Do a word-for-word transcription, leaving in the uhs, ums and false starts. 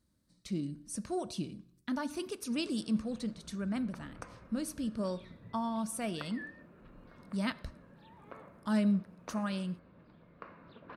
to support you. And I think it's really important to remember that. Most people are saying, yep, I'm trying